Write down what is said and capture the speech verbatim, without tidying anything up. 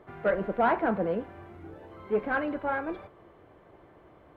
Burton Supply Company. The accounting department?